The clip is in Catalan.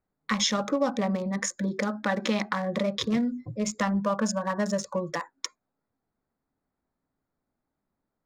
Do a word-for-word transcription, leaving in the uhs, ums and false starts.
Això probablement explica per què el rèquiem és tan poques vegades escoltat.